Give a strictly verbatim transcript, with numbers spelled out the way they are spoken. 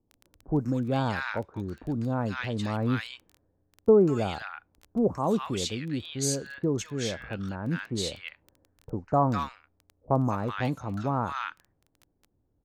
พูดไม่ยากก็คือพูดง่ายใช่ไหม对了不好写的意思就是很难写ถูกต้องความหมายของคำว่า